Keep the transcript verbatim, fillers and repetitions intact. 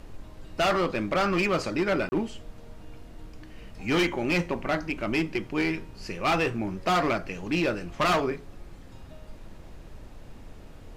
tarde o temprano iba a salir a la luz. Y hoy con esto prácticamente pues se va a desmontar la teoría del fraude.